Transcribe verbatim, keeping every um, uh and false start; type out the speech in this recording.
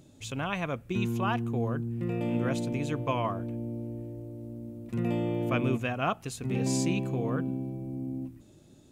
So now I have a B flat chord, and the rest of these are barred. If I move that up, this would be a C chord.